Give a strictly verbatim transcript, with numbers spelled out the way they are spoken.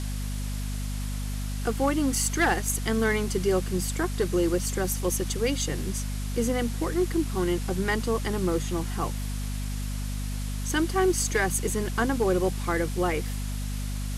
Avoiding stress and learning to deal constructively with stressful situations is an important component of mental and emotional health. Sometimes stress is an unavoidable part of life.